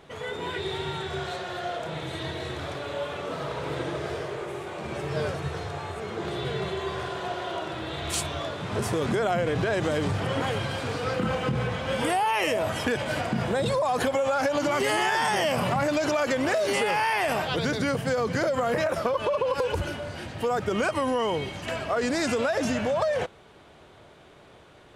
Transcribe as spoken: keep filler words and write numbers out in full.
It feels good out here today, baby. Yeah! Man, you all coming out here looking like yeah. a ninja. Out here looking like a ninja. Yeah! But this dude feel good right here, though. For like the living room. All you need is a lazy boy.